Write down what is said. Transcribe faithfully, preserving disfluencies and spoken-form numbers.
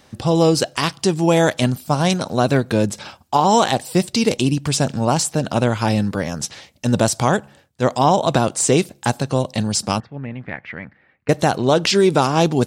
polos, activewear, and fine leather goods, all at fifty to eighty percent less than other high-end brands. And the best part? They're all about safe, ethical, and responsible manufacturing. Get that luxury vibe